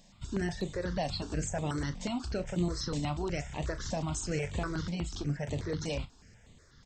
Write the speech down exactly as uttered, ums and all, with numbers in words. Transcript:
Наша перадача адрасаваная тым, хто апынуўся ў няволі, а таксама сваякам і блізкім гэтых людзей.